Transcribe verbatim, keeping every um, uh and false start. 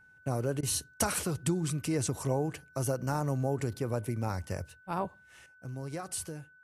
Nou, dat is tachtigduizend keer zo groot als dat nanomotortje wat we gemaakt hebben. Wauw. Een miljardste